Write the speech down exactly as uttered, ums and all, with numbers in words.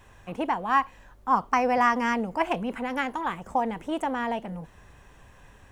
อย่างที่แบบว่าออกไปเวลางานหนูก็เห็นมีพนักงานต้องหลายคนอ่ะพี่จะมาอะไรกับหนู